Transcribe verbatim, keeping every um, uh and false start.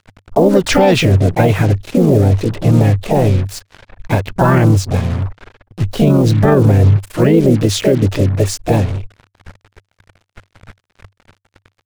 All the treasure that they had accumulated in their caves at Barnsdale, the king's bowmen freely distributed this day.